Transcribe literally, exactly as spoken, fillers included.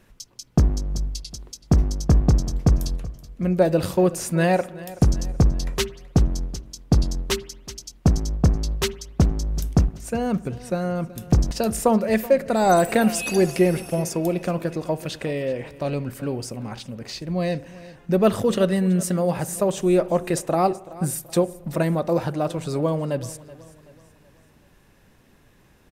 من بعد الخوت سنير سامبل سامبل. هاد الساوند افكت راه كان في سكويد جيم جوبونس، هو اللي كانوا كيطلقوا فاش كيحطوا لهم الفلوس ولا ما عرفتش شنو داكشي. المهم دابا الخوت غادي نسمعوا واحد الصوت شويه اوركسترال زدتو فريمون، عطا واحد لاطوش زوينه بزاف.